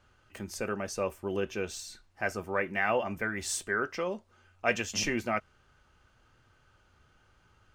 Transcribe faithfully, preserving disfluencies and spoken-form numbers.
consider myself religious as of right now. I'm very spiritual. I just choose not